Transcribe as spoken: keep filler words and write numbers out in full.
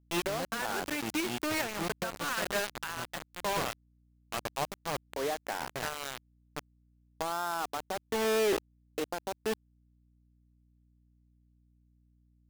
Iya, nah, itu yang pertama ada Apple. Oh ya kak. Nah. Wah, masa tuh, eh, masa tuh